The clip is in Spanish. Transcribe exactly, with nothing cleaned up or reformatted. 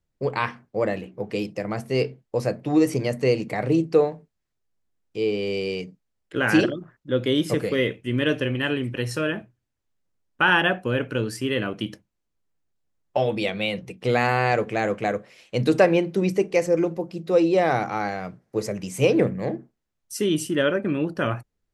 U- Ah, órale, ok, te armaste, o sea, tú diseñaste el carrito, eh, Claro, ¿sí? lo que hice Ok, fue primero terminar la impresora para poder producir el autito. obviamente, claro, claro, claro. Entonces también tuviste que hacerle un poquito ahí a, a, pues al diseño, ¿no? Sí, sí, la verdad que me gusta bastante.